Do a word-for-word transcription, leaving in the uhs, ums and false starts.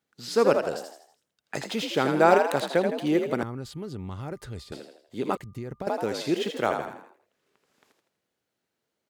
زبردست! اسہ چھ شاندار کسٹم کیک بناونس منٛز مہارت حٲصل یم اکھ دیرپا تاثیر چھ تراوان۔